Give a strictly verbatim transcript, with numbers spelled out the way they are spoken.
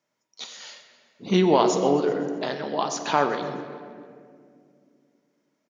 He was older and was carrying.